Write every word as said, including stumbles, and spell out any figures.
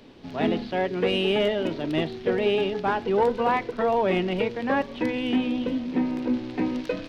Well, it certainly is a mystery about the old black crow in the hickory nut tree.